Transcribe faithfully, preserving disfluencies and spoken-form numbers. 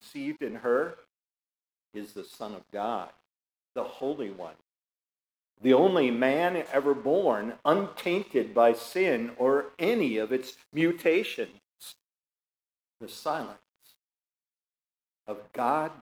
conceived in her is the Son of God, the Holy One, the only man ever born untainted by sin or any of its mutations. The silence of God